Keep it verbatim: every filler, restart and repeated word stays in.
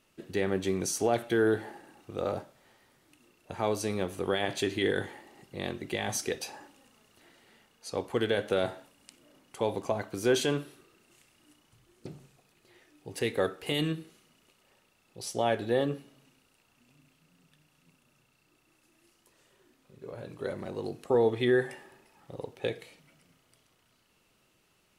damaging the selector, the, the housing of the ratchet here, and the gasket. So I'll put it at the twelve o'clock position. We'll take our pin, we'll slide it in. I'll go ahead and grab my little probe here, a little pick.